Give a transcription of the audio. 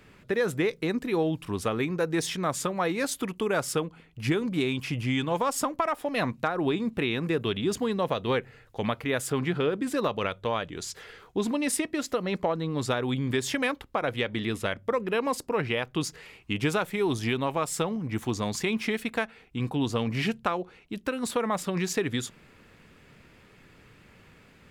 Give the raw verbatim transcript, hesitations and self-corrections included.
três D, entre outros, além da destinação à estruturação de ambiente de inovação para fomentar o empreendedorismo inovador, como a criação de hubs e laboratórios. Os municípios também podem usar o investimento para viabilizar programas, projetos e desafios de inovação, difusão científica, inclusão digital e transformação de serviços.